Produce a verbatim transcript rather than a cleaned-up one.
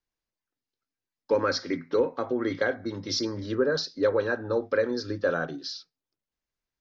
Com a escriptor ha publicat vint-i-cinc llibres i ha guanyat nou premis literaris.